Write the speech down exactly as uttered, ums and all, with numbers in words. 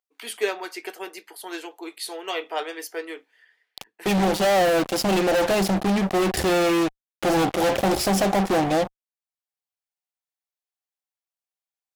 plus que la moitié, quatre-vingt-dix pour cent des gens qui sont au nord, ils parlent même espagnol. Oui, bon, ça, euh, de toute façon, les Marocains, ils sont connus pour être, euh, pour, pour apprendre cent cinquante langues, hein.